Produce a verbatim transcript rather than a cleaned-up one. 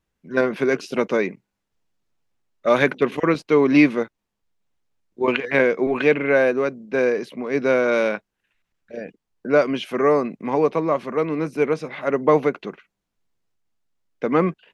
لا، في الاكسترا تايم. اه، هيكتور فورست وليفا وغ... آه، وغير الواد ده اسمه ايه ده. آه، لا مش فران، ما هو طلع فران ونزل راس الحرب باو فيكتور. تمام.